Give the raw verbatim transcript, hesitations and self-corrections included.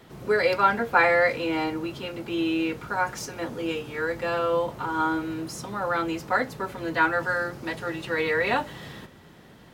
We're Ava Under Fire, and we came to be approximately a year ago, um, somewhere around these parts. We're from the Downriver Metro Detroit area.